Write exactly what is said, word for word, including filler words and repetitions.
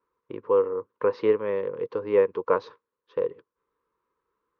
y por recibirme estos días en tu casa. En serio.